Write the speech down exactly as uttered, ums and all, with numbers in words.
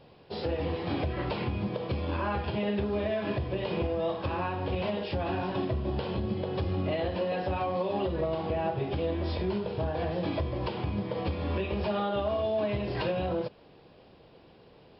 Say, I can do everything, well I can try. And as I roll along I begin to find things aren't always just